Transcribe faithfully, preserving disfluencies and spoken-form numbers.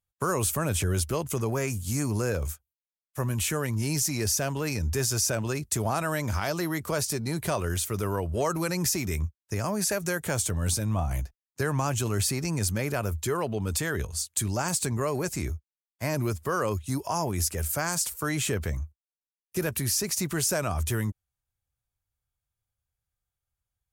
Burrow's furniture is built for the way you live. From ensuring easy assembly and disassembly to honoring highly requested new colors for their award-winning seating, they always have their customers in mind. Their modular seating is made out of durable materials to last and grow with you. And with Burrow, you always get fast, free shipping. Get up to sixty percent off during